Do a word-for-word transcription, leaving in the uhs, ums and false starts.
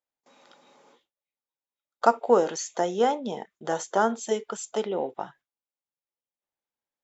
какое расстояние до станции костылево